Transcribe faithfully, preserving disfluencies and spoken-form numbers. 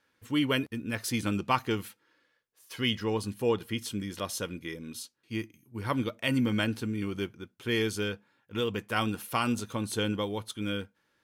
If we went in next season on the back of three draws and four defeats from these last seven games, he, we haven't got any momentum. You know, the, the players are a little bit down. The fans are concerned about what's going to